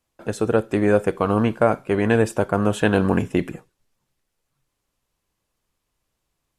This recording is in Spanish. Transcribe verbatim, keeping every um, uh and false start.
es otra actividad económica que viene destacándose en el municipio.